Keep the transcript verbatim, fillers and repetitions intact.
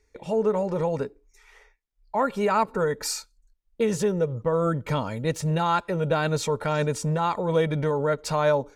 hold it, hold it, hold it. Archaeopteryx is in the bird kind. It's not in the dinosaur kind. It's not related to a reptile.